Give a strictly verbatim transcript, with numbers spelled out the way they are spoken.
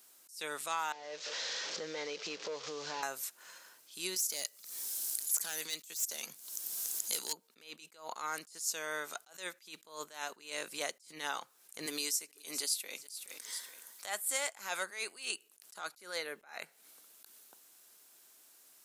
survive the many people who have used it. It's kind of interesting. It will maybe go on to serve other people that we have yet to know in the music industry. That's it. Have a great week. Talk to you later. Bye.